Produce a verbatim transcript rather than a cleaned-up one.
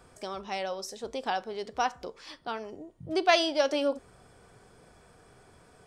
আমার ভাইয়ের অবস্থা সত্যিই খারাপ হয়ে যেতে পারতো, কারণ দীপাই যতই হোক